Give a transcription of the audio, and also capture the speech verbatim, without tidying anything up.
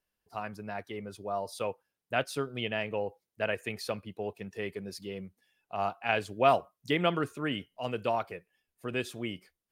times in that game as well. So that's certainly an angle that I think some people can take in this game uh, as well. Game number three on the docket for this week.